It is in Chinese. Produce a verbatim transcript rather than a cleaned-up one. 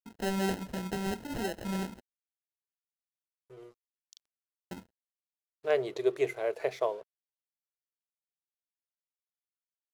嗯，那你这个病数还是太少了。